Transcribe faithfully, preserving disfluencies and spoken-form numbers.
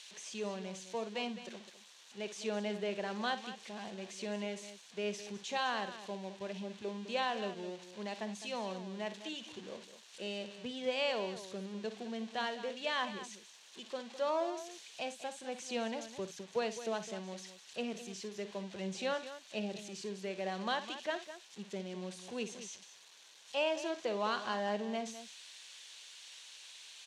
lecciones por dentro, lecciones de gramática, lecciones de escuchar, como por ejemplo un diálogo, una canción, un artículo, eh, videos con un documental de viajes. Y con todas estas lecciones, por supuesto, hacemos ejercicios de comprensión, ejercicios de gramática y tenemos quizzes. Eso te va a dar una